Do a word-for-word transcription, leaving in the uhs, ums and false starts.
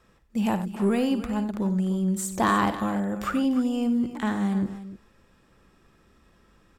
They have great brandable names that are premium and